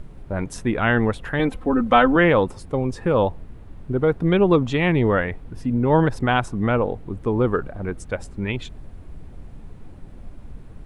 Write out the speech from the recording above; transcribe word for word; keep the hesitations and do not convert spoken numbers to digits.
Thence the iron was transported by rail to Stones Hill, and about the middle of January, this enormous mass of metal was delivered at its destination.